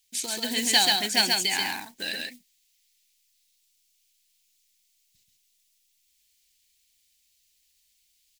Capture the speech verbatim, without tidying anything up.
所以就很想很想家。对。